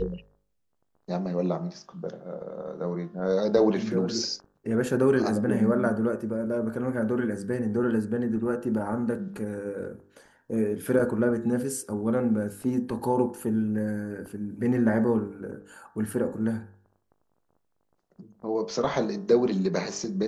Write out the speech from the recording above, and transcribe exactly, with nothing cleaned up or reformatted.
يا عم يولع مين يسكت بقى؟ دوري دوري الدوري الفلوس. يا باشا، الدوري الاسباني هيولع دلوقتي بقى. لا، بكلمك عن الدوري الاسباني. الدوري الاسباني دلوقتي بقى عندك آه، آه، الفرقه كلها بتنافس. اولا بقى في تقارب في ال في ال بين اللعيبه وال- والفرق كلها. هو بصراحة الدوري اللي بحس